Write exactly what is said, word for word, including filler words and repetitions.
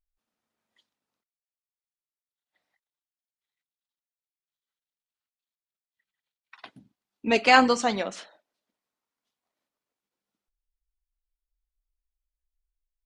Me quedan dos años.